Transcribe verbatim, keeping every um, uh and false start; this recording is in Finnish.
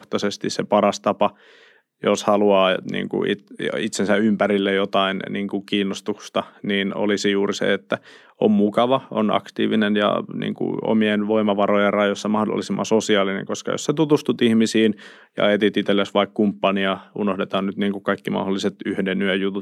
lähtökohtaisesti se paras tapa, jos haluaa niin kuin itsensä ympärille jotain niin kuin kiinnostusta, niin olisi juuri se, että on mukava, on aktiivinen ja niin kuin omien voimavarojen rajoissa mahdollisimman sosiaalinen, koska jos sä tutustut ihmisiin ja etit itsellesi vaikka kumppania, unohdetaan nyt niin kuin kaikki mahdolliset yhden yön jutut,